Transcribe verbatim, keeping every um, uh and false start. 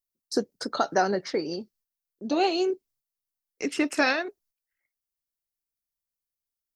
to, to cut down a tree. Dwayne, it's your turn.